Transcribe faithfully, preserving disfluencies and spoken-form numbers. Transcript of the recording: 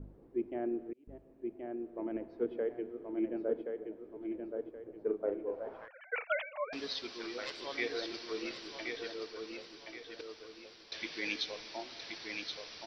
we can read and we can from an Excel sheet into from an Excel sheet into from an Excel sheet Excel file go back. In this tutorial, if you have any queries, you can get our queries, you can get our queries, trainings dot com, trainings dot com.